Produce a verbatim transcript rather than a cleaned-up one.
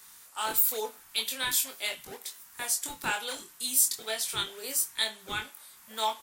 R four International Airport has two parallel east-west runways and one north